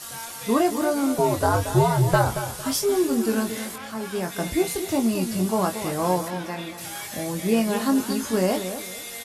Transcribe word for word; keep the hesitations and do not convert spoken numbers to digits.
노래 부르는 거 나 좋아한다 하시는 분들은 아, 이게 약간 필수템이 된 것 같아요. 굉장히 어, 유행을 한 이후에